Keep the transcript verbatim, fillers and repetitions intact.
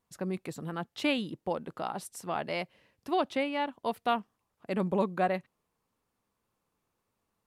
ganska mycket sådana här tjej-podcasts var det två tjejer, ofta är de bloggare,